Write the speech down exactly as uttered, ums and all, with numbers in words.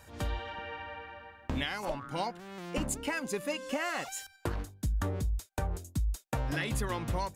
Now on Pop, it's Counterfeit Cat. Later on Pop,